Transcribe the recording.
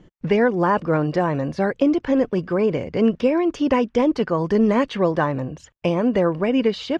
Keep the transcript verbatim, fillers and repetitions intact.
Their lab-grown diamonds are independently graded and guaranteed identical to natural diamonds, and they're ready to ship